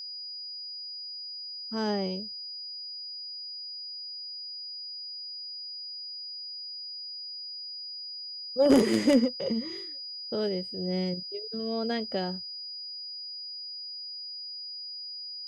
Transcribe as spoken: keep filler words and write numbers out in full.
はい。そうですね。自分もなんか、